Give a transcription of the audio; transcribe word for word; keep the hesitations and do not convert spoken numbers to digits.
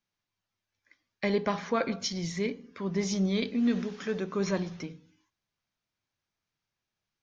Elle est parfois utilisée pour désigner une boucle de causalité.